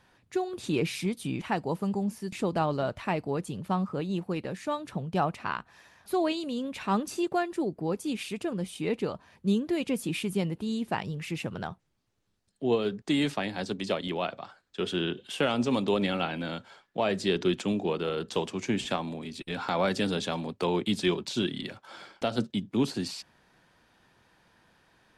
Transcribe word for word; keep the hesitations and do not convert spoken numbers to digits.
中铁时局泰国分公司受到了泰国警方和议会的双重调查。作为一名长期关注国际时政的学者，您对这起事件的第一反应是什么呢？我第一反应还是比较意外吧，就是虽然这么多年来呢，外界对中国的走出去项目以及海外建设项目都一直有质疑啊，但是以如此